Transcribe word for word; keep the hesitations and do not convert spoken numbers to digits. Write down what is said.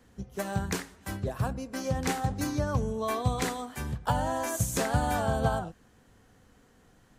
Ya Habibi ya Nabi Allah, Assalam.